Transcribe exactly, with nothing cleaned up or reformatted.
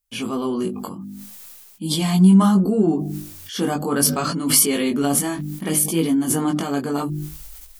сдерживала улыбку. «Я не могу!» Широко распахнув серые глаза, растерянно замотала головой.